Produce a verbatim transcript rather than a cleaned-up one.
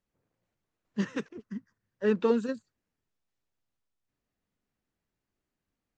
Entonces,